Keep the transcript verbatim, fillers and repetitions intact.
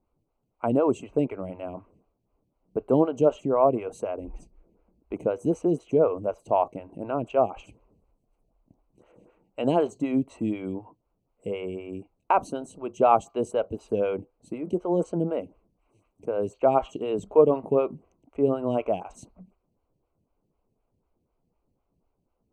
I know what you're thinking right now, but don't adjust your audio settings, because this is Joe that's talking and not Josh. And that is due to a absence with Josh this episode, so you get to listen to me, because Josh is quote-unquote feeling like ass.